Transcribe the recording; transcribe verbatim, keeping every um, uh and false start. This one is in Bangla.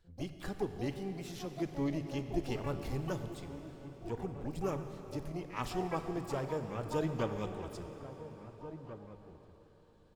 বিখ্যাত বেকিং বিশেষজ্ঞের তৈরি কেক দেখে আমার ঘেন্না হচ্ছিল যখন বুঝলাম যে তিনি আসল মাখনের জায়গায় মার্জারিন ব্যবহার করেছেন।